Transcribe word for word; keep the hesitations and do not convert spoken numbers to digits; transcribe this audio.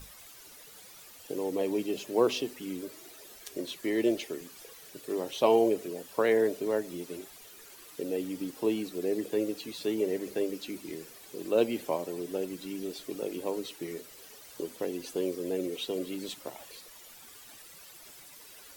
And Lord, may we just worship you in spirit and truth, and through our song and through our prayer and through our giving. And may you be pleased with everything that you see and everything that you hear. We love you, Father. We love you, Jesus. We love you, Holy Spirit. We pray these things in the name of your Son, Jesus Christ.